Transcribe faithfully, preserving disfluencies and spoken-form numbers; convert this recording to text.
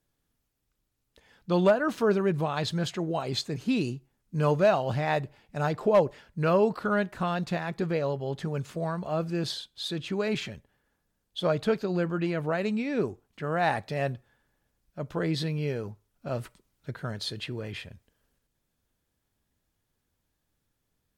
The letter further advised Mister Weiss that he, Novell, had, and I quote, no current contact available to inform of this situation. So I took the liberty of writing you direct and appraising you of the current situation.